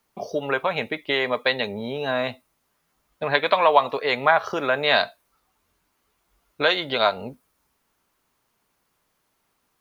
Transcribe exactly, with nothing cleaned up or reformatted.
คุมเลยเพราะเห็นพี่เกมาเป็นอย่างนี้ไงยังไงก็ต้องระวังตัวเองมากขึ้นแล้วเนี่ยและอีกอย่าง